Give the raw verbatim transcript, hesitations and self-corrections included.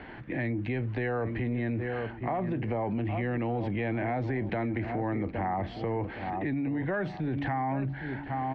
and give their opinion of the development here in Olds again, as they've done before in the past. So in regards to the town,